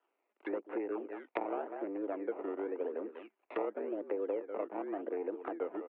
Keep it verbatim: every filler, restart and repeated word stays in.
ലക്സേറി, ടവ എന്നീ രണ്ട് സീരിയലുകളിലും ചോട്ടൻ മേത്തയുടെ പ്രധാനമന്ത്രിയിലും അദ്ദേഹം